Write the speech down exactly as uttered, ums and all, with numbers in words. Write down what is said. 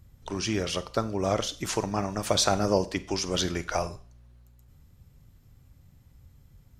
crugies rectangulars i formant una façana del tipus basilical.